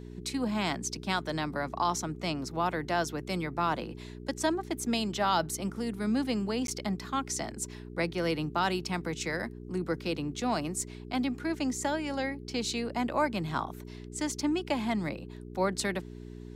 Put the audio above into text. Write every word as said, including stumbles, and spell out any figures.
two hands to count the number of awesome things water does within your body, but some of its main jobs include removing waste and toxins, regulating body temperature, lubricating joints, and improving cellular, tissue, and organ health, says Tamika Henry, board-certified